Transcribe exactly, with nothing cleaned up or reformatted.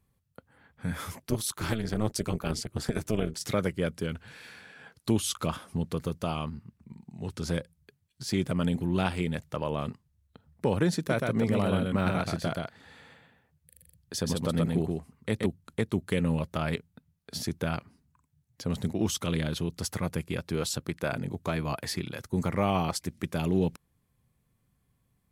tuskailin sen otsikon kanssa, kun siitä tuli strategiatyön tuska, mutta, tota, mutta se, siitä mä niin kuin lähin, että tavallaan pohdin sitä, sitä että minkälainen määrä, määrä sitä, sitä semmoista, semmoista niin kuin etu, etukenoa tai sitä semmoista niin kuin uskaliaisuutta strategiatyössä pitää niin kuin kaivaa esille, että kuinka raasti pitää luopua